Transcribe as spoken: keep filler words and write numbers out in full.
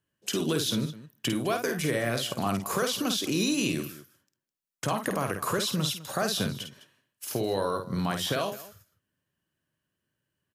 to listen to Weather Jazz on Christmas Eve. Talk about a Christmas present for myself,